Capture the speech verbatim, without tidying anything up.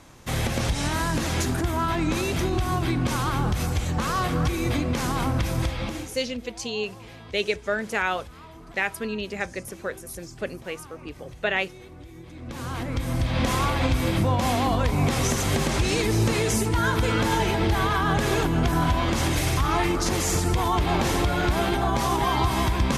Decision fatigue, they get burnt out. That's when you need to have good support systems put in place for people. But I I just follow along.